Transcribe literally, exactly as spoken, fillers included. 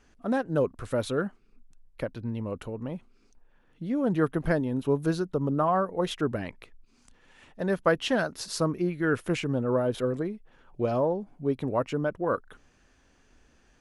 On that note, Professor, Captain Nemo told me, you and your companions will visit the Manar Oyster Bank. And if by chance some eager fisherman arrives early, well, we can watch him at work.